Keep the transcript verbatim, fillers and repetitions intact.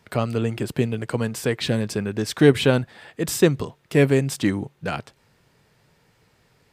dot com. The link is pinned in the comment section. It's in the description. It's simple. kevin stew dot com.